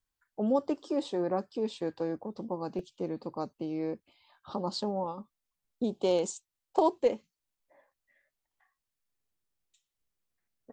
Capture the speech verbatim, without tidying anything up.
表九州、裏九州という言葉ができてるとかっていう話も聞いて、通って、